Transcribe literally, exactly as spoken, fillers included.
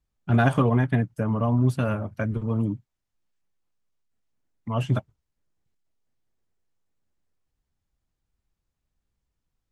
انا اخر اغنيه كانت مروان موسى بتاعت دوبامين. ما اعرفش انت.